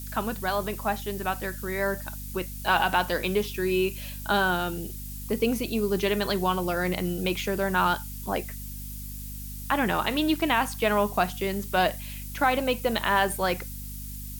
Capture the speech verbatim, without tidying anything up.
come with relevant questions about their career, with uh, about their industry, um, the things that you legitimately want to learn, and make sure they're not like, I don't know. I mean, you can ask general questions, but try to make them as like